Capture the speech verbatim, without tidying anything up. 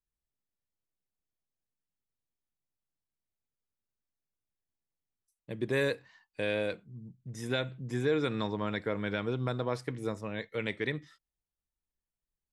Ya bir de e, diziler diziler üzerinden o zaman örnek vermeye devam edelim. Ben de başka bir diziden sonra örnek, örnek vereyim.